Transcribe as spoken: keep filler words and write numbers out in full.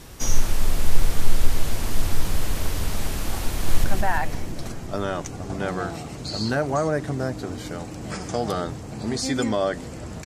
Come back. I know. I'm never. I'm never. Why would I come back to the show? Hold on. Let me see the mug.